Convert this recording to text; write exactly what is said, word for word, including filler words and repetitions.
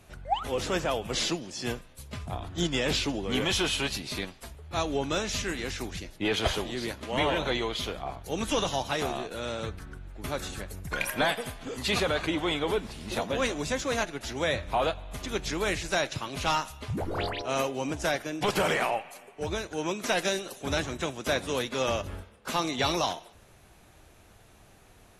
我说一下，我们十五星，啊，一年十五个月。你们是十几星？啊，我们是也十五星，也是十五星，没有任何优势啊。我们做得好，还有呃股票期权。对，来，你接下来可以问一个问题，你想问？我我先说一下这个职位。好的，这个职位是在长沙，呃，我们在跟不得了，我跟我们在跟湖南省政府在做一个抗养老。